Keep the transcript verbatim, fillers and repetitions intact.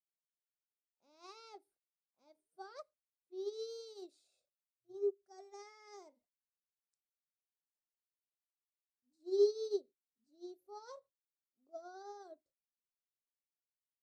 F. F for fish. Pink color. G. G for goat.